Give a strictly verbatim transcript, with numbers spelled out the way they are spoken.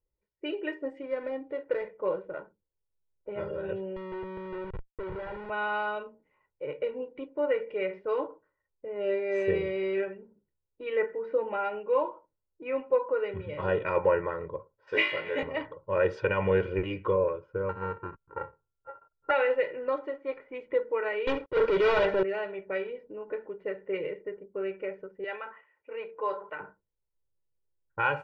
Simple y sencillamente tres cosas. A ver. Em, se llama, e- es un tipo de queso Sí. eh, y le puso mango y un poco de Ay, miel. amo el mango. Soy fan del mango. Ay, suena muy rico. Suena muy rico. Sabes, Eh, no sé si existe por ahí, porque yo en realidad en mi país nunca escuché este, este tipo de queso. Se llama ricota. Ah,